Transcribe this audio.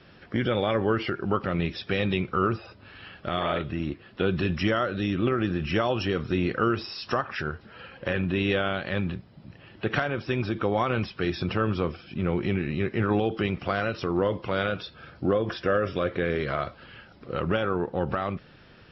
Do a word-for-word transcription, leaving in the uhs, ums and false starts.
We've done a lot of work work on the expanding Earth, uh, right. the the the, ge the literally the geology of the Earth's structure, and the uh, and the kind of things that go on in space in terms of you know inter interloping planets or rogue planets, rogue stars like a, uh, a red or, or brown.